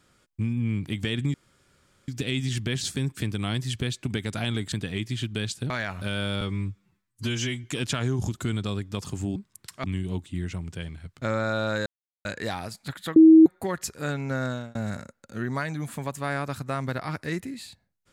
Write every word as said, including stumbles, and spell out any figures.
Mm, ik weet het niet. Ik de eighties het beste vind. Ik vind de nineties het beste. Toen ben ik uiteindelijk vind de eighties het beste. Oh ja. Um, dus ik, het zou heel goed kunnen dat ik dat gevoel oh. nu ook hier zo meteen heb. Uh, uh, ja, zal ik kort een uh, reminder doen van wat wij hadden gedaan bij de eighties?